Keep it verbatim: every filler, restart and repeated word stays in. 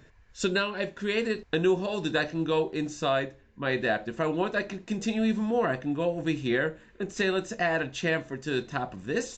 So now I've created a new holder that can go inside my adapter. If I want, I can continue even more. I can go over here and say, let's add a chamfer to the top of this.